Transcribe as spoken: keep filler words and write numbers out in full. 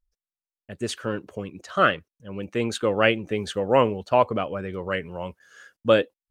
at this current point in time. And when things go right and things go wrong, we'll talk about why they go right and wrong. But